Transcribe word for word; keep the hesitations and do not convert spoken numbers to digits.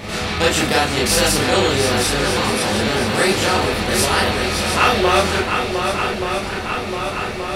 But you've got the accessibility of the center console. They've done a great job of designing things. I loved it. I loved it. I loved it. I loved it.